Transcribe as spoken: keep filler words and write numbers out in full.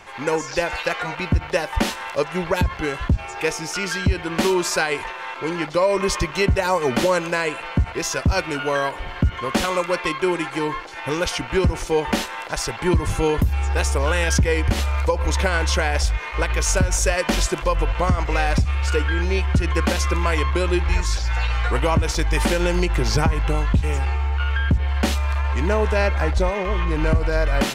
No depth, that can be the death of you rapping. Guess it's easier to lose sight when your goal is to get down in one night. It's an ugly world, no telling what they do to you unless you're beautiful. That's a beautiful, that's the landscape. Vocals contrast like a sunset just above a bomb blast. Stay unique to the best of my abilities, regardless if they feeling me, cause I don't care. You know that I don't, you know that I